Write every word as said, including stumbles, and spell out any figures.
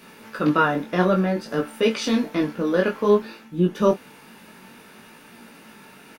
combined elements of fiction and political utopia.